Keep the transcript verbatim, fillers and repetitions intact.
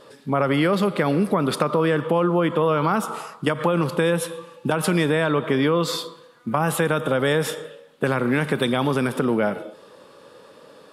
Maravilloso que aún cuando está todavía el polvo y todo demás, ya pueden ustedes darse una idea de lo que Dios va a hacer a través de las reuniones que tengamos en este lugar.